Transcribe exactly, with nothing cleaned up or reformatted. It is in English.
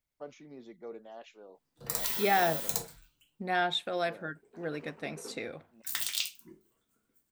country music go to Nashville. Nashville yeah, Nashville I've yeah. heard really good things too.